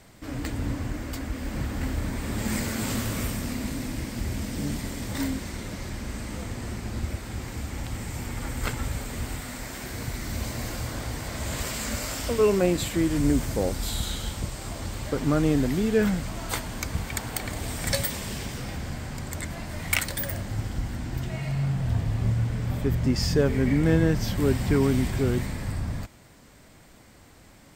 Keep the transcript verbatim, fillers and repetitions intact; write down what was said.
A little Main Street in New Paltz. Put money in the meter. fifty-seven minutes, we're doing good.